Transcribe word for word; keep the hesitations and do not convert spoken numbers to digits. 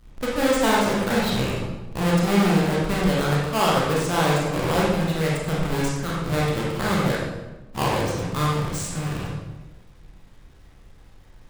The first house in Freshie, Antonio depended on a card the size of a life insurance company's complimentary calendar, always an ominous sign.